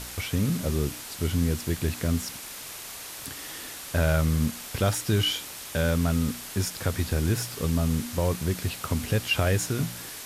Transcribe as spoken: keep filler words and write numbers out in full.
also zwischen jetzt wirklich ganz ähm, plastisch, äh, man ist Kapitalist und man baut wirklich komplett Scheiße,